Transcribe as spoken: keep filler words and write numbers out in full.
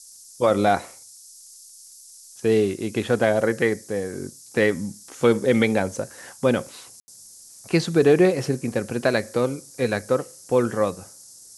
Por la. Sí, y que yo te agarré y te, te, te- fue en venganza. Bueno, ¿qué superhéroe es el que interpreta el actor, el actor Paul Rudd?